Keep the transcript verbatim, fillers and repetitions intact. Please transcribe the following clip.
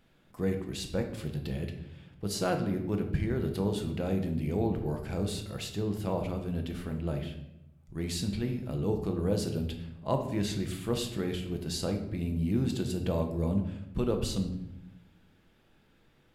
great respect for the dead, but sadly it would appear that those who died in the old workhouse are still thought of in a different light. Recently, a local resident, obviously frustrated with the site being used as a dog run, put up some